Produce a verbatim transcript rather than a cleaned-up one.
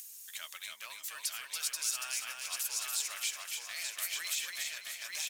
company known for timeless design and thoughtful construction and free shipping.